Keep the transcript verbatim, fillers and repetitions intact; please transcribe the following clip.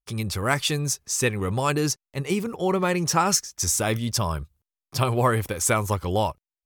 interactions, setting reminders, and even automating tasks to save you time. Don't worry if that sounds like a lot.